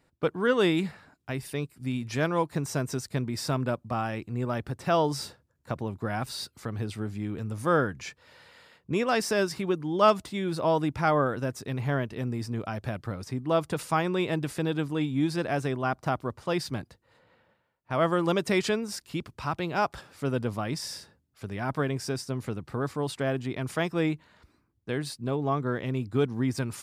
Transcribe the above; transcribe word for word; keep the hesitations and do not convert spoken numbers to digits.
But really, I think the general consensus can be summed up by Nilay Patel's couple of graphs from his review in The Verge. Nilay says he would love to use all the power that's inherent in these new iPad Pros. He'd love to finally and definitively use it as a laptop replacement. However, limitations keep popping up for the device, for the operating system, for the peripheral strategy, and frankly, there's no longer any good reason